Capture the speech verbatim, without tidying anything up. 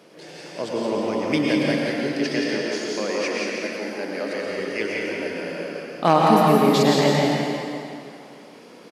Azt gondolom, hogy mindent megtegyünk, és kezdődőszóba, és mindent meg fogunk tenni azért, hogy élhető legyen. A közgyűlésen